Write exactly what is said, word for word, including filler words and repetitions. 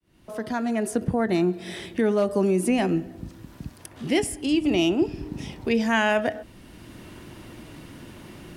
For coming and supporting your local museum. This evening, we have